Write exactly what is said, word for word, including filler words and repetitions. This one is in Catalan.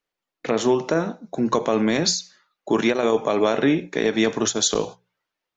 Resulta que un cop al mes corria la veu pel barri que hi havia processó.